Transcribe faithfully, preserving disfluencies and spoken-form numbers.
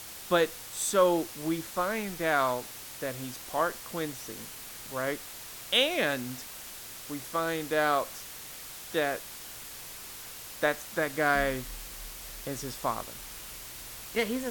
But so we find out that he's part Quincy, right? And we find out that that's that guy is his father. Yeah, he's a